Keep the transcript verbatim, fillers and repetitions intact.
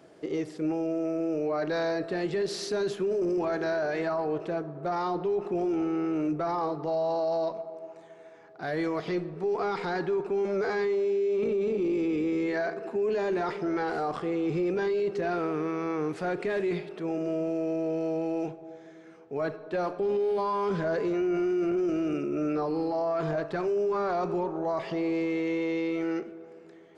إثم ولا تجسسوا ولا يغتب بعضكم بعضا أيحب أحدكم أن يأكل لحم أخيه ميتا فكرهتموه واتقوا الله إن الله تواب رحيم.